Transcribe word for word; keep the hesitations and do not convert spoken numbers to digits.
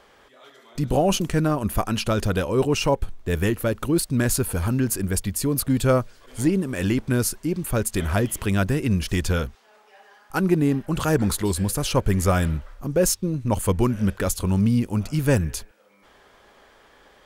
Die Branchenkenner und Veranstalter der Euroshop, der weltweit größten Messe für Handelsinvestitionsgüter, sehen im Erlebnis ebenfalls den Heilsbringer der Innenstädte. Angenehm und reibungslos muss das Shopping sein, am besten noch verbunden mit Gastronomie und Event.